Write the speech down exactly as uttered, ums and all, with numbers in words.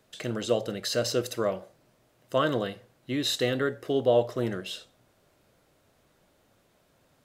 can result in excessive throw. Finally, use standard pool ball cleaners.